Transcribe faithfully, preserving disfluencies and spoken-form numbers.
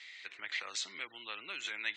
etmek lazım ve bunların da üzerine